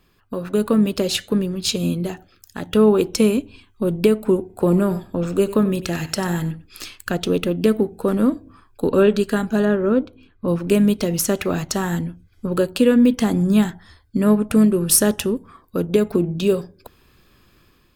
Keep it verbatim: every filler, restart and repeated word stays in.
ovugeko mita kikumi mu kyenda ate owete odde ku kkono ovugeko mita ataano. Kati wetodde ku kkono ku Old Kampala Road ovuge mita bisatu ataano. Ovuga kilomita nnya n'obutundu busatu odde ku ddyo